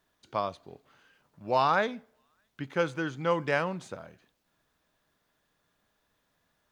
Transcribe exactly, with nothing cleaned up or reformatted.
as possible. Why? Because there's no downside.